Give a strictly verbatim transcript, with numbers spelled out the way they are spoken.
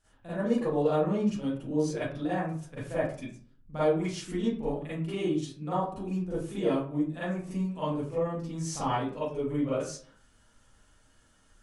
An amicable arrangement was at length effected, by which Filippo engaged not to interfere with anything on the Florentine side of the rivers,